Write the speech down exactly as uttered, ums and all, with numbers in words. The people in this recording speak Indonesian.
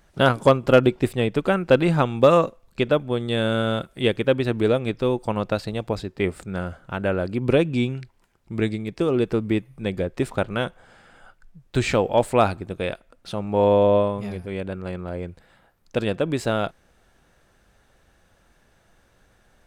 Nah, kontradiktifnya itu kan tadi humble kita punya, ya kita bisa bilang itu konotasinya positif. Nah, ada lagi bragging. Bragging itu a little bit negatif karena to show off lah gitu, kayak sombong yeah. gitu ya dan lain-lain. Ternyata bisa